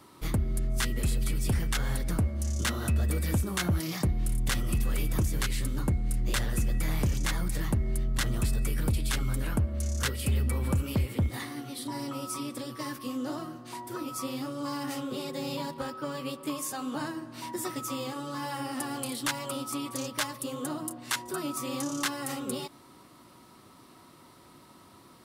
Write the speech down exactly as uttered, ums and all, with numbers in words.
Тебе шепчу тихо по рту, ну а под утро снова мы я. Тайны твои там все решено, я разгадаю их до утра. Понял, что ты круче, чем Монро, круче любого в мире видна. Между нами титры, как в кино. Твое тело не дает покой, ведь ты сама захотела. Между нами титры, как в кино. Твое тело не...